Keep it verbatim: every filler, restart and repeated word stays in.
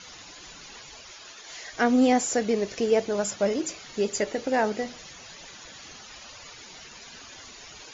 А мне особенно приятно вас хвалить, ведь это правда.